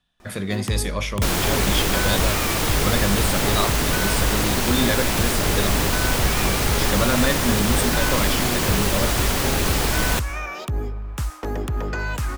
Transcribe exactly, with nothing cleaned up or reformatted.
فرجاني ساسي اشرف شوقي شيكابالا ولا كان لسه بيلعب لسه كل كل اللعيبه كانت لسه بتلعب. شيكابالا مات من الموسم تلاتة وعشرين اللي كان متوفى.